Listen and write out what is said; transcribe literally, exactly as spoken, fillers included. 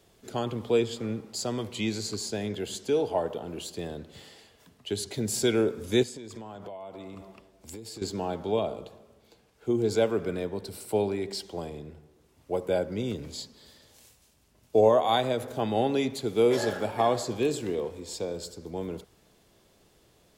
Contemplation, some of Jesus' sayings are still hard to understand. Just consider, this is my body, this is my blood. Who has ever been able to fully explain what that means? Or, I have come only to those of the house of Israel, he says to the woman.